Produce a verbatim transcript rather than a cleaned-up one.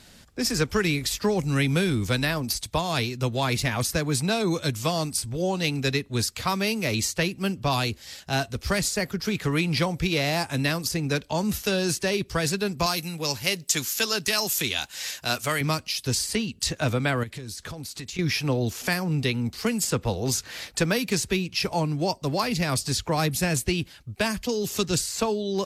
This is a pretty extraordinary move announced by the White House. There was no advance warning that it was coming. A statement by uh, the press secretary, Karine Jean-Pierre, announcing that on Thursday, President Biden will head to Philadelphia, uh, very much the seat of America's constitutional founding principles, to make a speech on what the White House describes as the battle for the soul